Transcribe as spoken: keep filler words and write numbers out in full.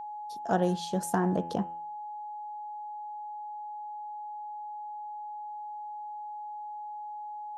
arayışı sendeki.